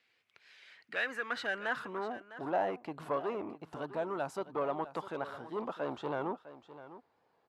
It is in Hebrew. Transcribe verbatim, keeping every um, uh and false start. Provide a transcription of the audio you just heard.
גם אם זה מה שאנחנו, אולי כגברים, התרגלנו לעשות בעולמות תוכן אחרים בחיים שלנו,